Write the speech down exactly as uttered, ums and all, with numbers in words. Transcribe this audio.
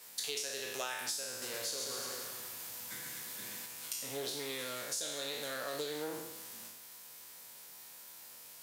this case I did it black instead of the uh, silver. And here's me uh, assembling it in our, our living room.